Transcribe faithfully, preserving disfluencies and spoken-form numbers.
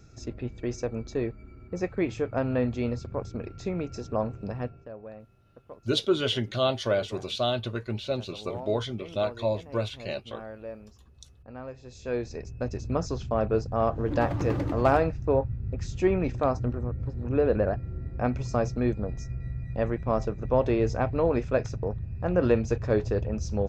S C P three seventy-two is a creature of unknown genus approximately two meters long from the head to tail, weighing approximately... This position contrasts with the scientific consensus that abortion does not cause breast cancer. Analysis shows it's, that its muscle fibers are redacted, allowing for extremely fast and, and precise movements. Every part of the body is abnormally flexible, and the limbs are coated in small